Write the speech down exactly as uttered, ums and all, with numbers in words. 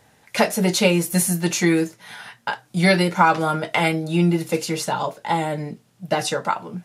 cut to the chase, this is the truth, you're the problem and you need to fix yourself, and that's your problem.